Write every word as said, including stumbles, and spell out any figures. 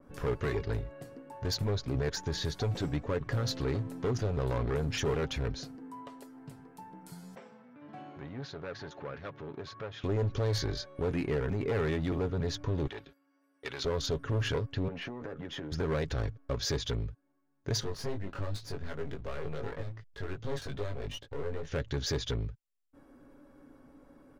appropriately. This mostly makes the system to be quite costly, both on the longer and shorter terms. The use of X is quite helpful, especially in places where the air in the area you live in is polluted. It is also crucial to ensure that you choose the right type of system. This will save you costs of having to buy another egg to replace a damaged or ineffective system.